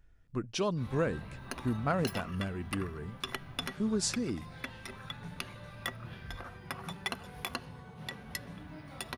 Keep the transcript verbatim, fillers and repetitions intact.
But John Brake, who married that Mary Bury, who was he?